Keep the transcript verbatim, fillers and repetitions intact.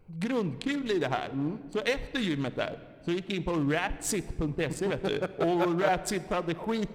grundkul i det här. Mm. Så efter gymmet där så gick jag in på ratsit punkt se vet du. Och Ratsit hade skit